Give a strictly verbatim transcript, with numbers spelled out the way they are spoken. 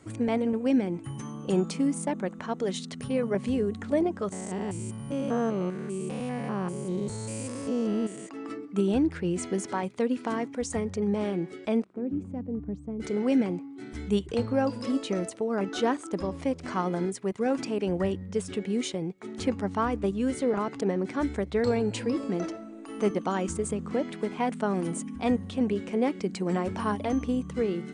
with men and women in two separate published peer-reviewed clinical studies. The increase was by thirty-five percent in men and thirty-seven percent in women. The I G R O features four adjustable fit columns with rotating weight distribution to provide the user optimum comfort during treatment. The device is equipped with headphones and can be connected to an iPod M P three.